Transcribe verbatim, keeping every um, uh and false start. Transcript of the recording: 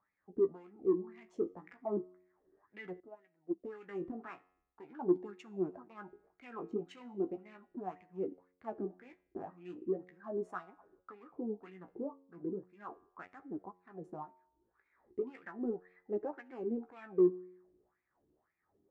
từ bốn đến hai triệu tấn carbon. Đây được coi là một mục tiêu đầy tham vọng, cũng là mục tiêu chung người carbon theo lộ trình chung mà Việt Nam phải thực hiện theo cam kết của hội nghị lần thứ hai mươi sáu Công ước Khung của Liên Hợp Quốc về biến đổi khí hậu, gọi tắt là cốp hai mươi sáu. Tín hiệu đáng mừng là các vấn đề liên quan đến